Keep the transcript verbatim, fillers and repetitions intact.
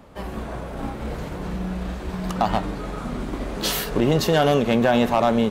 우리 흰치녀는 굉장히 사람이